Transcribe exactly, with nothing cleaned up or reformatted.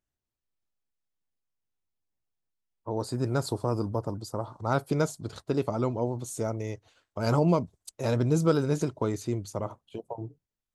هو سيد الناس وفهد البطل بصراحة. أنا عارف في ناس بتختلف عليهم أوي، بس يعني يعني هم يعني بالنسبة للي نزل كويسين بصراحة شوفهم.